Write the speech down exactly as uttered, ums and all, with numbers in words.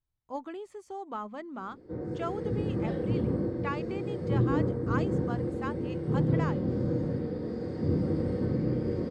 ઓગણીસસો બાવનમાં ચૌદમી એપ્રિલે ટાઇટેનિક જહાજ આઇસબર્ગ સાથે અથડાયું.